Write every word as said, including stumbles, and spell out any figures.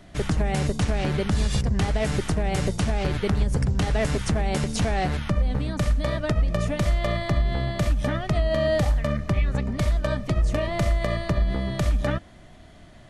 Betray, betray, the music never betray, betray, the music never betray, betray, the music never betray.